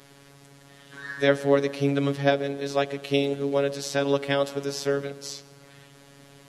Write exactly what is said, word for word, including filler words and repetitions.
Therefore the kingdom of heaven is like a king who wanted to settle accounts with his servants.